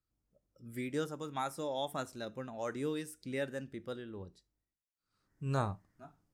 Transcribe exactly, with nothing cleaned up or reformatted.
video suppose मातसो of आसला पण audio is clear then people will watch ना